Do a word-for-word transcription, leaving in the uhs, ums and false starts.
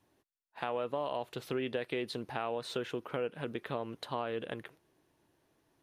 However, after three decades in power, Social Credit had become tired and